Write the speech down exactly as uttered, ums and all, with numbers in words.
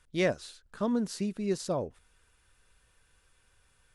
Yes, come and see for yourself.